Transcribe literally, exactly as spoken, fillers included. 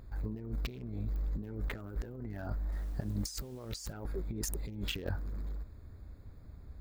New Guinea, New Caledonia, and in solar Southeast Asia.